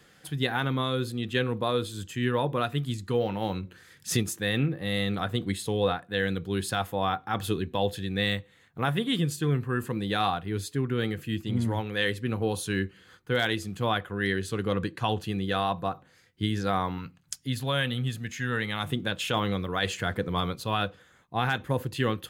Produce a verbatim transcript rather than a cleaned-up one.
with your Animos and your General Bows as a two-year-old, but I think he's gone on since then, and I think we saw that there in the Blue Sapphire, absolutely bolted in there. And I think he can still improve from the yard. He was still doing a few things mm. wrong there. He's been a horse who, throughout his entire career, he's sort of got a bit colty in the yard, but he's um he's learning, he's maturing, and I think that's showing on the racetrack at the moment. So I, I had Profiteer on